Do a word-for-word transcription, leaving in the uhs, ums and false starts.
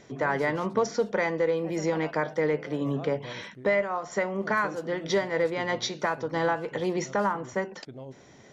Italia, non posso prendere in visione cartelle cliniche, però se un caso del genere viene citato nella rivista Lancet,